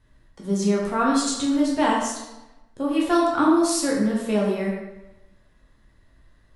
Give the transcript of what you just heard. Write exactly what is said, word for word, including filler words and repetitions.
The vizier promised to do his best, though he felt almost certain of failure.